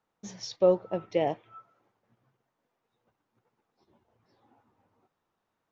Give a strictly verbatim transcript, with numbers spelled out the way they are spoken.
spoke of death.